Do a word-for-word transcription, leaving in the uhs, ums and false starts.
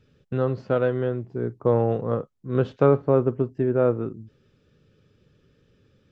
Não necessariamente com. a- Mas estás a falar da produtividade.